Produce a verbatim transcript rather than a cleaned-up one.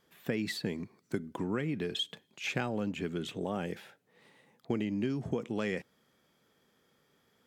facing the greatest challenge of his life, when he knew what lay ahead,